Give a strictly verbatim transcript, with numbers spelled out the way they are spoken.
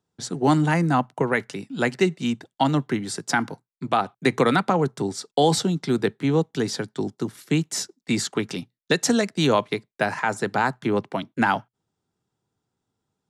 So won't line up correctly like they did on our previous example. But the Corona Power tools also include the Pivot Placer tool to fix this quickly. Let's select the object that has the bad pivot point now.